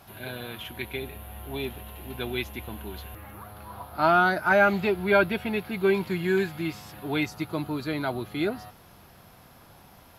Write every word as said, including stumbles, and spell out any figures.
uh, sugarcane with, with the waste decomposer. Uh, I am de we are definitely going to use this waste decomposer in our fields.